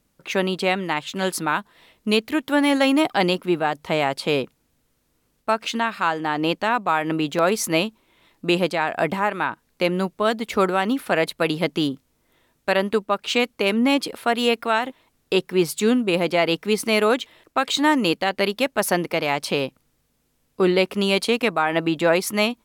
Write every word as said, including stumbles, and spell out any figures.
પક્ષોની જેમ નેશનલ્સમાં નેતૃત્વને લઈને અનેક વિવાદ થયા છે. પક્ષના હાલના નેતા બાર્નબી જોયસને બે હજાર અઢારમાં તેમનું પદ છોડવાની ફરજ પડી હતી, પરંતુ પક્ષે તેમને જ ફરી એકવાર એકવીસ જૂન બે હજાર એકવીસને રોજ પક્ષના નેતા તરીકે પસંદ કર્યા છે. ઉલ્લેખનીય છે કે બાર્નબી જોયસને